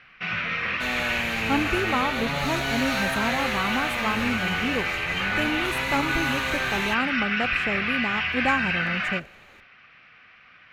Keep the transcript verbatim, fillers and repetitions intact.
હમ્પીમાં વિઠ્ઠલ અને હઝારા રામાસ્વામી મંદિરો તેમની સ્તંભયુક્ત કલ્યાણ મંડપ શૈલીના ઉદાહરણો છે.